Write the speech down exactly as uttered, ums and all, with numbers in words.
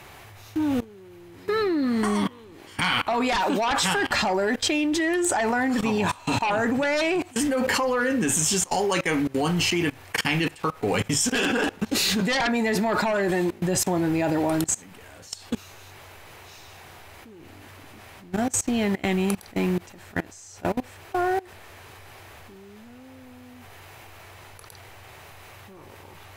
Hmm. Hmm. Oh yeah, watch for color changes. I learned the oh, hard way. There's no color in this. It's just all like a one shade of kind of turquoise. there, I mean, there's more color than this one than the other ones. I guess. Not seeing anything different so far.